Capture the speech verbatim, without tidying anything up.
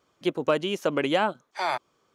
कि फूफा जी सब बढ़िया। हाँ